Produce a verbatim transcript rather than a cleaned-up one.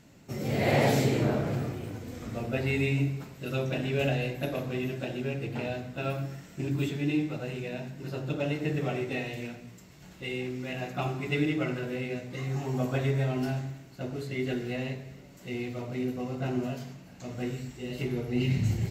बाबा जी की जो पहली बार आए तो बाबा जी ने पहली बार देखा तो मैं कुछ भी नहीं पता है। मैं सब तो पहले इतने दिवाली पर आया तो मेरा काम कितने भी नहीं बनता रहेगा तो हूँ बाबा जी के आना सब कुछ सही चल रहा है। तो बाबा जी का बहुत धन्यवाद। बाबा जी जय श्री बाबा जी।